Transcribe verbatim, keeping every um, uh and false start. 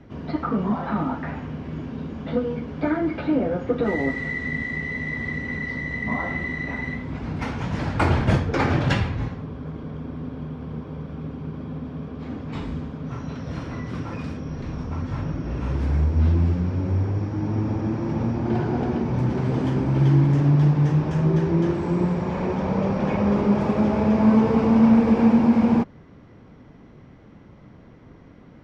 to Queen's Park. Please stand clear of the doors.